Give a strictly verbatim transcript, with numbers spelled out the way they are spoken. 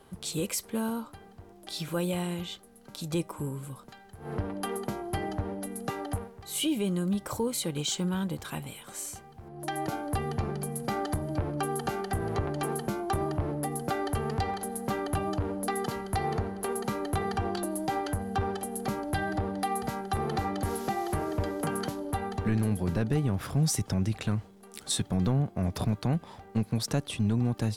qui explore, qui voyage, qui découvre. Suivez nos micros sur les chemins de traverse. Le nombre d'abeilles en France est en déclin. Cependant, en trente ans, on constate une augmentation